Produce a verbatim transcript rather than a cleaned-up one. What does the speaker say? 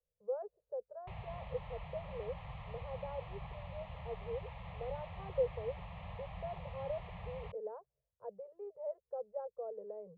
वर्ष सतराशे एकाहत्तर में महादाजी शिंदेक अधीन मराठा लोकनि उत्तर भारत घुरि एलाह आ दिल्ली धरि कब्जा कऽ लेलनि।